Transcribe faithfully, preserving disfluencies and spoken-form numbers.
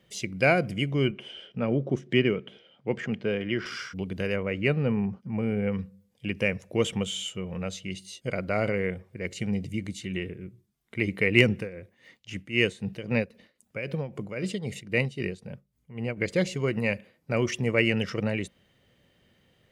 всегда двигают науку вперед. В общем-то, лишь благодаря военным мы летаем в космос, у нас есть радары, реактивные двигатели, клейкая лента, джи пи эс, интернет. Поэтому поговорить о них всегда интересно. У меня в гостях сегодня научный военный журналист.